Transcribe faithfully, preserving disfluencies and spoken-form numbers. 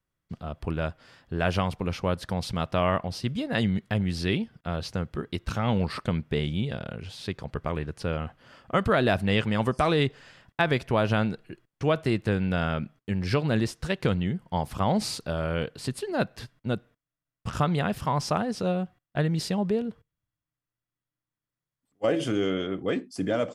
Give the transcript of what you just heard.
euh, pour le, l'Agence pour le choix du consommateur. On s'est bien amu- amusé. Euh, c'est un peu étrange comme pays. Euh, je sais qu'on peut parler de ça un peu à l'avenir, mais on veut parler avec toi, Jeanne. Toi, tu es une, euh, une journaliste très connue en France. Euh, c'est-tu notre, notre première Française euh, à l'émission, Bill? Oui, je... oui, c'est bien la